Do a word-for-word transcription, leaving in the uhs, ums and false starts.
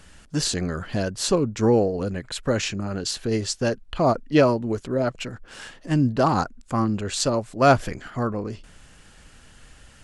The singer had so droll an expression on his face that Tot yelled with rapture, and Dot found herself laughing heartily.